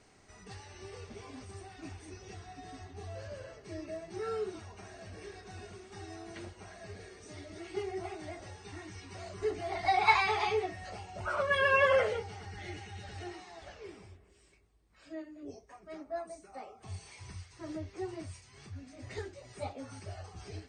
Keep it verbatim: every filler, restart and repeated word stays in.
I'm a goodness. I'm a goodness. I'm a goodness.